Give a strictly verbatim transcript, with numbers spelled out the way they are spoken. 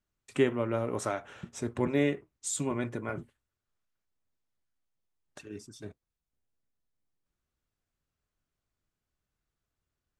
que bla, bla, o sea, se pone sumamente mal. Sí, sí, sí.